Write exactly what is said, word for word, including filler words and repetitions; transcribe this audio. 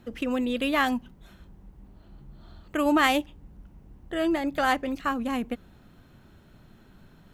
คือพิมพ์วันนี้หรือยังรู้ไหมเรื่องนั้นกลายเป็นข่าวใหญ่เป็น